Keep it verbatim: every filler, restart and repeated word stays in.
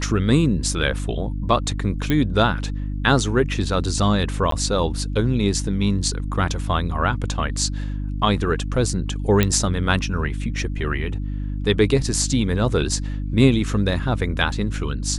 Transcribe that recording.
fact remains, therefore, but to conclude that, as riches are desired for ourselves only as the means of gratifying our appetites, either at present or in some imaginary future period, they beget esteem in others merely from their having that influence,